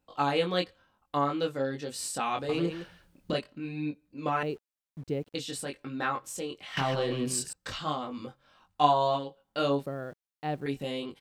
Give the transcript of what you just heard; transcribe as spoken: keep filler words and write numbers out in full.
I am like on the verge of sobbing. Like m- my dick is just like Mount Saint Helens cum all over everything.